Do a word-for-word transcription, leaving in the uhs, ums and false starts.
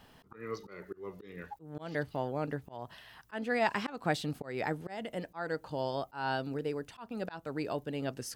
Bringing us back. We love being here. Wonderful, wonderful. Andrea, I have a question for you. I read an article um, where they were talking about the reopening of the